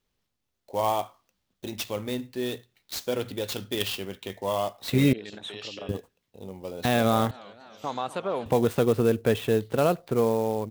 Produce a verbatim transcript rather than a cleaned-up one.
Qua principalmente spero ti piaccia il pesce, perché qua sì, il pesce non va da nessuna. Eh, ma... No, ma sapevo un po' questa cosa del pesce. Tra l'altro